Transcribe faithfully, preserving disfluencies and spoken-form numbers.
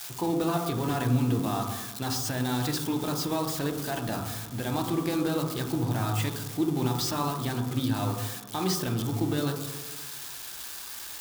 Autorkou byla Ivona Remundová. Na scénáři spolupracoval Filip Karda. Dramaturgem byl Jakub Horáček, hudbu napsal Jan Plíhal a mistrem zvuku byl